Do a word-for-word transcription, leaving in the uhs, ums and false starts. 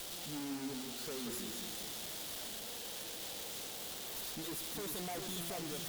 you look crazy. This person might be from the